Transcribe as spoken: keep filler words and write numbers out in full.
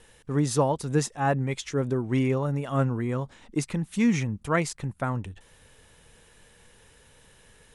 The result of this admixture of the real and the unreal is confusion thrice confounded.